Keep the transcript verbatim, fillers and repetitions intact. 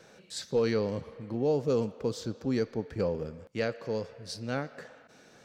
swoją głowę posypuje popiołem jako znak